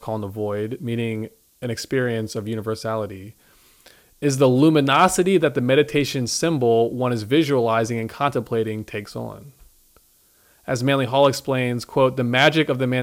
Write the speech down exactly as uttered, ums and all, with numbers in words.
call in the void, meaning an experience of universality, is the luminosity that the meditation symbol one is visualizing and contemplating takes on. As Manly Hall explains, quote, the magic of the